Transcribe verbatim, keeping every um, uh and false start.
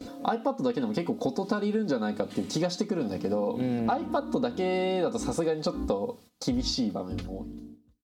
iPad だけでも結構事足りるんじゃないかっていう気がしてくるんだけど、うん、iPad だけだとさすがにちょっと厳しい場面も多い。